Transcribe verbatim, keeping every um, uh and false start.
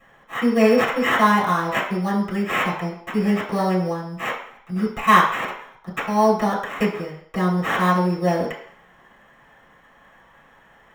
He raised his shy eyes for one brief second to his glowing ones, and he passed, a tall, dark figure, down the shadowy road.